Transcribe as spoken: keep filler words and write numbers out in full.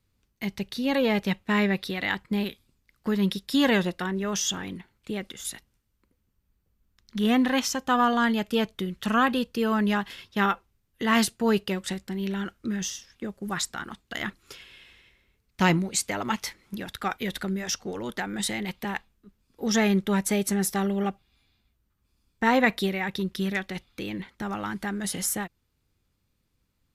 että kirjeet ja päiväkirjat, ne kuitenkin kirjoitetaan jossain tietyssä genressä tavallaan ja tiettyyn traditioon ja, ja lähes poikkeuksetta niillä on myös joku vastaanottaja tai muistelmat, jotka, jotka myös kuuluu tämmöiseen, että usein tuhatseitsemänsataaluvulla päiväkirjaakin kirjoitettiin tavallaan tämmöisessä